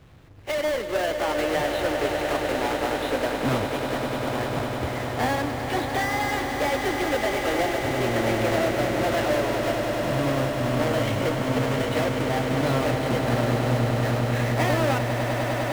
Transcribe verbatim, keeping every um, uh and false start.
It is worth having uh, some big cock in that box, so that's no. Um, just, uh, yeah, just give it a bit of a run, I think, I think, you know, another hole. Well, it's, it's a joke, you know. No, it's, it's,